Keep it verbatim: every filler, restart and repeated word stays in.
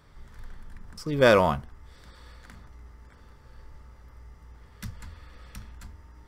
Let's leave that on.